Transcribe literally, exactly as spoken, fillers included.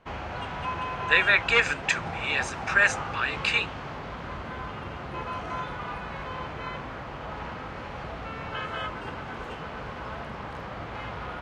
They were given to me as a present by a king.